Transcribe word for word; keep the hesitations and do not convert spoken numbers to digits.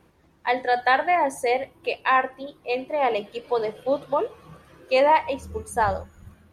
Al tratar de hacer que Artie entre al equipo de fútbol, queda expulsado.